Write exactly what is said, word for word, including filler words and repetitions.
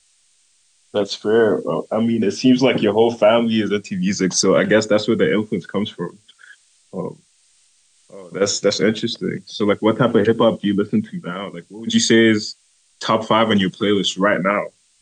That's fair. Well, I mean, it seems like your whole family is into music, so I guess that's where the influence comes from. Um, oh, that's that's interesting. So, like, what type of hip hop do you listen to now? Like, what would you say is top five on your playlist right now?